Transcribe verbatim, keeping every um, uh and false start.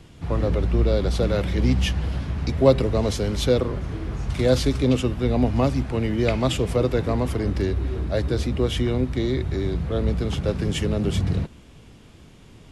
Con la apertura de la sala de Argerich y cuatro camas en el Cerro, que hace que nosotros tengamos más disponibilidad, más oferta de camas frente a esta situación que eh, realmente nos está tensionando el sistema.